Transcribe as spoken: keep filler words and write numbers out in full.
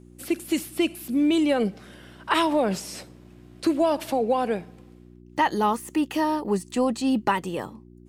sixty-six million hours to walk for water. That last speaker was Georgie Badial.